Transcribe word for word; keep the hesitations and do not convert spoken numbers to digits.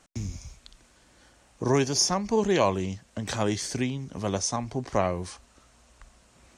Roedd y sampl rheoli yn cael ei thrin fel y sampl prawf.